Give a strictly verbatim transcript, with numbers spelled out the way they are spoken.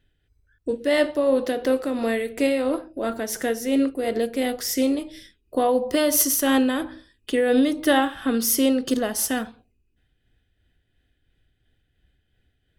Upepo utatoka mwelekeo wa kaskazini kuelekea kusini kwa upesi sana, kilomita hamsini kila saa.